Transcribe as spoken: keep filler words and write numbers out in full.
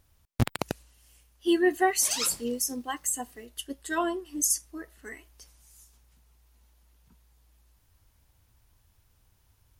He reversed his views on black suffrage, withdrawing his support for it.